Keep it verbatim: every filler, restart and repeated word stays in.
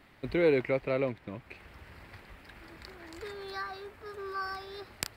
Jag tror jag du klättrar långt nog. Du är för mig.